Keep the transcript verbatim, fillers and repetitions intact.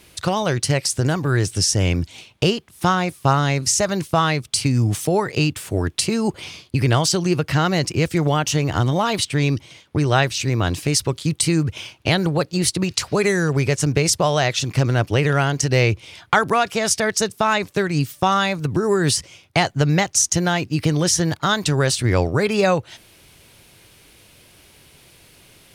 Call or text, the number is the same, eight five five, seven five two, four eight four two. You can also leave a comment if you're watching on the live stream. We live stream on Facebook, YouTube, and what used to be Twitter. We got some baseball action coming up later on today. Our broadcast starts at five thirty-five. The Brewers at the Mets tonight. You can listen on terrestrial radio.